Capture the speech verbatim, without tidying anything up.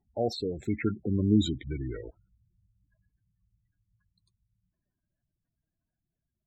also featured in the music video.